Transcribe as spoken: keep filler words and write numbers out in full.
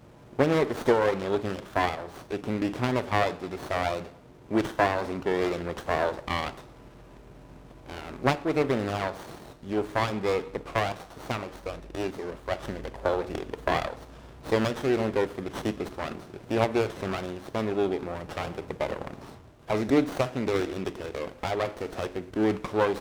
When you're at the store and you're looking at files, it can be kind of hard to decide which files are good and which files aren't. Um, like with everything else, you'll find that the price to some extent is a reflection of the quality of the files. So make sure you don't go for the cheapest ones. If you have the extra money, spend a little bit more and try and get the better ones. As a good secondary indicator, I like to take a good close